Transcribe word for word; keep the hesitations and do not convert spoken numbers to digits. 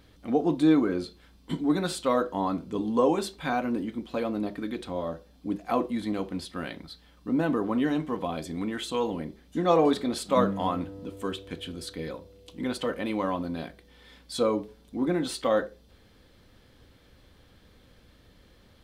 And what we'll do is, we're going to start on the lowest pattern that you can play on the neck of the guitar without using open strings. Remember, when you're improvising, when you're soloing, you're not always going to start on the first pitch of the scale. You're going to start anywhere on the neck. So we're going to just start